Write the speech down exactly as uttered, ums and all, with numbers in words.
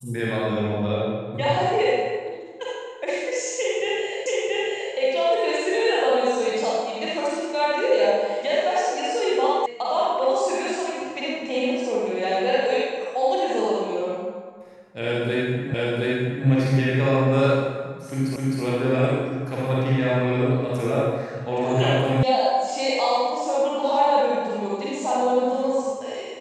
Benim anladığım o da. Ya, hayır. Şeyde şeyde ekranda gösteriyor ya adam Yasuo'yu çat diye. Bir de first pick ver diyor ya. Yani ben şimdi Yasuo'yu ban adam bana sövüyor sonra gidip benim lane'imi trollüyor yani. Ben öyle onda göz alamıyorum. Evet ve maçın geri kalanında full full trollüyorlar. Kafana ping yağmurları atıyorlar. Oradan kalkan Ya şey Avrupa serverında hala böyle bir durum yok değil mi? Senle oynadığımız